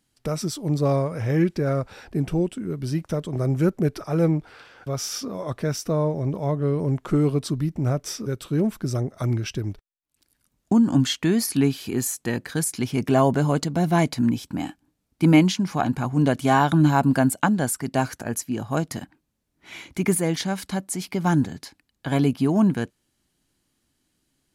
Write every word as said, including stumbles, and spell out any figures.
Das ist unser Held, der den Tod besiegt hat. Und dann wird mit allem, was Orchester und Orgel und Chöre zu bieten hat, der Triumphgesang angestimmt. Unumstößlich ist der christliche Glaube heute bei weitem nicht mehr. Die Menschen vor ein paar hundert Jahren haben ganz anders gedacht als wir heute. Die Gesellschaft hat sich gewandelt. Religion wird